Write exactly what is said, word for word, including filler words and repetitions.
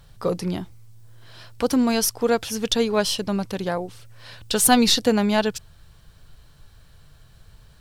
godnie. Potem moja skóra przyzwyczaiła się do materiałów. Czasami szyte na miarę